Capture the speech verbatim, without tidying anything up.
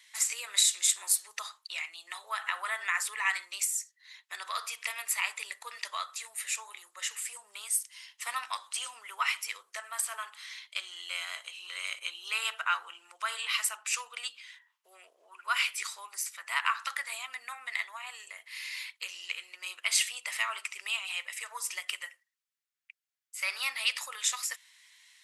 نفسية مش مش مظبوطة، يعني ان هو اولا معزول عن الناس. ما انا بقضي الثمان ساعات اللي كنت بقضيهم في شغلي وبشوف فيهم ناس، فانا مقضيهم لوحدي قدام مثلا ال- ال- اللاب او الموبايل حسب شغلي و- ولوحدي خالص. فده اعتقد هيعمل نوع من انواع ال... ال... ان ما يبقاش فيه تفاعل اجتماعي، هيبقى فيه عزلة كده. ثانيا هيدخل الشخص